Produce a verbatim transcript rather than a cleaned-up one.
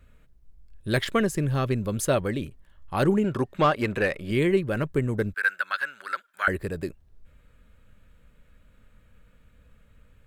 லக்ஷ்மண சின்ஹாவின் வம்சாவளி அருணின் ருக்மா என்ற ஏழை வனப் பெண்ணுடன் பிறந்த மகன் மூலம் வாழ்கிறது.